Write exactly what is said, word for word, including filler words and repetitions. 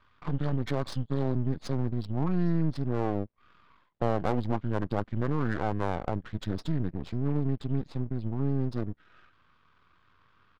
come down to Jacksonville and meet some of these Marines, you know. Um, I was working on a documentary on uh, on P T S D, and he goes, you really need to meet some of these Marines, and